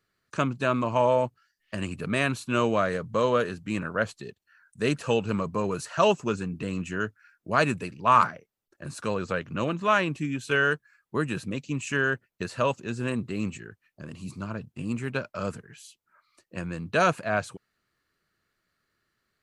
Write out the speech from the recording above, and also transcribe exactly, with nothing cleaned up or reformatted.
comes down the hall, and he demands to know why Aboa is being arrested. They told him Aboa's health was in danger. Why did they lie? And Scully's like, no one's lying to you, sir. We're just making sure his health isn't in danger and that he's not a danger to others. And then Duff asks